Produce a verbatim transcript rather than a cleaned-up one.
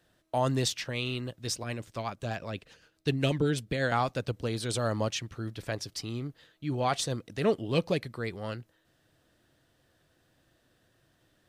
on this train, this line of thought that like the numbers bear out that the Blazers are a much improved defensive team. You watch them, they don't look like a great one.